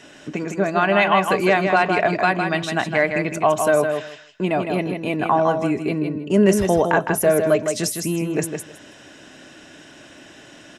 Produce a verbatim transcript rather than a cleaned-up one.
things going on. And I also, yeah, I'm glad you, I'm glad you mentioned that here. I think it's also, you know, in, in all of these, in, in this whole episode, like just seeing this, this